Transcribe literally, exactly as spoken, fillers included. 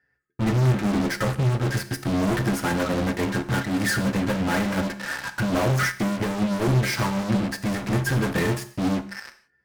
Lindner ging in die Stoffmode, das bist du Modedesignerin, man denkt an Paris, man denkt an Mailand, an Laufstege, Modenschauen und diese glitzernde Welt, die